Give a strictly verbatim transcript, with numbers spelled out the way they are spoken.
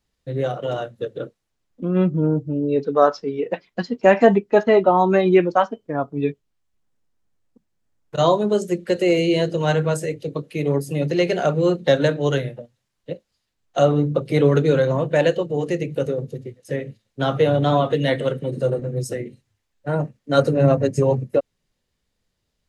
मेरी आ रहा है क्या? हम्म हम्म हम्म, ये तो बात सही है। अच्छा, क्या क्या दिक्कत है गांव में, ये बता सकते हैं आप मुझे? गाँव में बस दिक्कतें यही है, तुम्हारे पास एक तो पक्की रोड्स नहीं होती, लेकिन अब डेवलप हो रहे हैं। अब पक्की रोड भी हो रहे हैं गाँव में, पहले तो बहुत ही दिक्कतें होती थी, जैसे ना पे ना वहाँ पे नेटवर्क मिलता था तुम्हें सही। हाँ, ना तुम्हें वहाँ पे जॉब